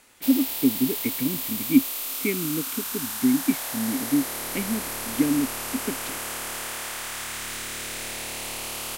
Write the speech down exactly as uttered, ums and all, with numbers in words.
ꯊꯕꯛ ꯇꯧꯗꯕ ꯑꯦꯀꯥꯎꯟꯁꯤꯡꯗꯒꯤ ꯁꯦꯜ ꯂꯧꯊꯣꯛꯄ ꯕꯦꯡꯀꯤ ꯁꯤꯟꯃꯤ ꯑꯗꯨ ꯑꯩꯍꯥꯛ ꯌꯥꯝꯅ ꯇꯨꯀꯠꯆꯩ꯫